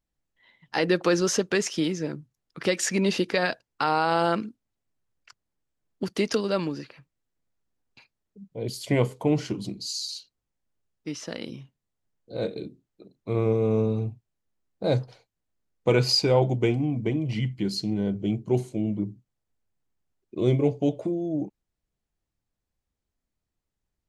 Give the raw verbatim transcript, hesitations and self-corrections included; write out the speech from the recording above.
Aí depois você pesquisa o que é que significa a, o título da música. A Stream of Consciousness. Isso aí. É, ahn, é, parece ser algo bem, bem deep, assim, né? Bem profundo. Lembra um pouco